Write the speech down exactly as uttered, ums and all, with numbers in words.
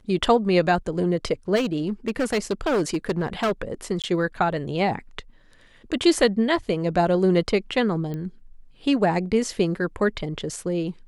You told me about the lunatic lady because I suppose you could not help it since you were caught in the act. But you said nothing about a lunatic gentleman." He wagged his finger portentously.